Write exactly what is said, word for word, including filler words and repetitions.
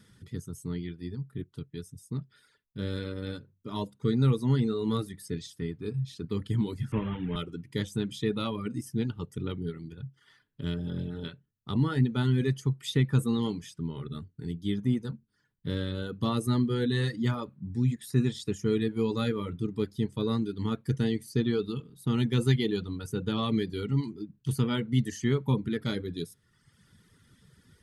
piyasasına girdiydim. Kripto piyasasına. Ee, altcoin'ler o zaman inanılmaz yükselişteydi. İşte Doge Moge falan vardı. Birkaç tane bir şey daha vardı. İsimlerini hatırlamıyorum bile. Ee, ama hani ben öyle çok bir şey kazanamamıştım oradan. Hani girdiydim. Ee, bazen böyle ya bu yükselir işte şöyle bir olay var dur bakayım falan diyordum. Hakikaten yükseliyordu. Sonra gaza geliyordum mesela devam ediyorum. Bu sefer bir düşüyor komple kaybediyorsun.